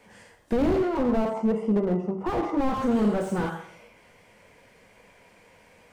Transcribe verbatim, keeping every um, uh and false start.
Bilder und was hier viele Menschen falsch machen und was man